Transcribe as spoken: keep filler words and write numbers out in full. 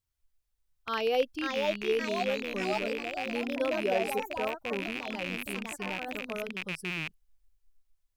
IIT দিল্লীয়ে নিৰ্মাণ কৰিলে নিম্ন ব্যয়যুক্ত ক'ভিড নাইণ্টিন চিনাক্তকৰণ সঁজুলি